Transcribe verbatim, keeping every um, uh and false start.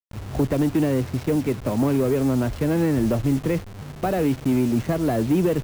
justamente una decisión que tomó el gobierno nacional en el dos mil tres para visibilizar la diversidad